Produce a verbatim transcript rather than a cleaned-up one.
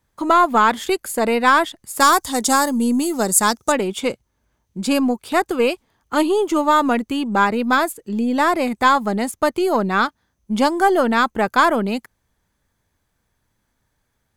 માં વાર્ષિક સરેરાશ સાત હજાર મીમી વરસાદ પડે છે, જે મુખ્યત્વે અહીં જોવા મળતી બારેમાસ લીલા રહેતા વનસ્પતિઓના જંગલોના પ્રકારોને